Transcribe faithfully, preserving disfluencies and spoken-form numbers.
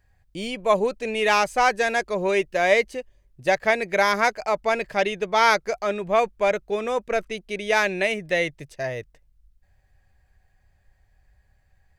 ई बहुत निराशाजनक होइत अछि जखन ग्राहक अपन खरीदबाक अनुभव पर कोनो प्रतिक्रिया नहि दैत छथि।